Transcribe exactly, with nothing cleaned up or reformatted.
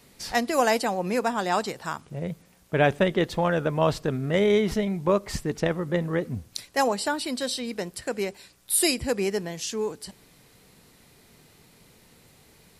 And 对我来讲，我没有办法了解它。Okay, but I think it's one of the most amazing books that's ever been written. 但我相信这是一本特别、最特别的本书。